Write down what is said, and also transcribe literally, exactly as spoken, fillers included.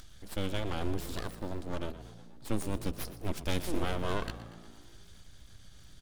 Zo zeg maar, moesten ze afgerond worden. Zo voelt het nog steeds voor mij wel.